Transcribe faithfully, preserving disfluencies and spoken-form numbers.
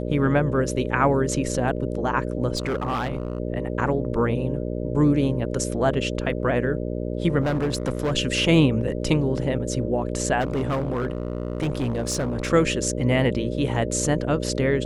He remembers the hours he sat with lackluster eye and addled brain, brooding at the sluttish typewriter. He remembers the flush of shame that tingled him as he walked sadly homeward, thinking of some atrocious inanity he had sent upstairs